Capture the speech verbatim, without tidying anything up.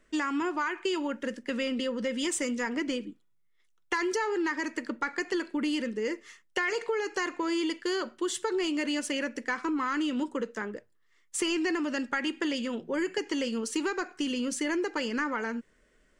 இல்லாம வாழ்க்கையை ஓட்டுறதுக்கு வேண்டிய உதவிய செஞ்சாங்க தேவி. தஞ்சாவூர் நகரத்துக்கு பக்கத்துல குடியிருந்து தளிக்குளத்தார் கோயிலுக்கு புஷ்ப கைங்கரியம் செய்யறதுக்காக மானியமும் கொடுத்தாங்க. சேந்தன் அமுதன் படிப்புலையும் ஒழுக்கத்திலையும் சிவபக்தியிலையும் சிறந்த பையனா வளர்ந்து